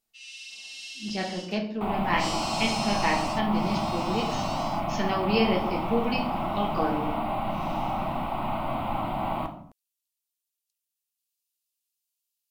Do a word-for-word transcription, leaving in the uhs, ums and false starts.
Ja que aquest programari és pagat amb diners públics, se n'hauria de fer públic el codi.